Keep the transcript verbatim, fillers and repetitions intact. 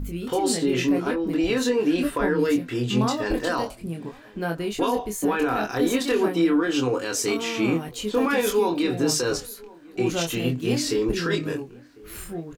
Pull station, I will be using the Firelight P G ten L. Well, why not? I used it with the original S H G, so might as well give this as H G the same treatment.